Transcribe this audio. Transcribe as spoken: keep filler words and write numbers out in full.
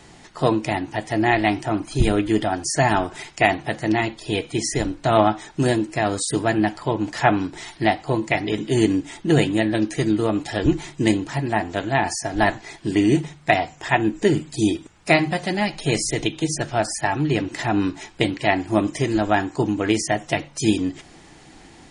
โครงการพัฒนาแหล่งท่องเที่ยวอยู่ดอนซาวการพัฒนาเขตที่เสื่อมต่อเมืองเก่าสุวรรณคมคำและโครงการอื่นๆด้วยเงินลงทุนรวมถึง หนึ่งพัน ล้านดอลลาร์สหรัฐหรือ แปดพัน ตื้อกีบการพัฒนาเขตเศรษฐกิจเฉพาะสามเหลี่ยมคำเป็นการร่วมทุนระหว่างกลุ่มบริษัทจากจีน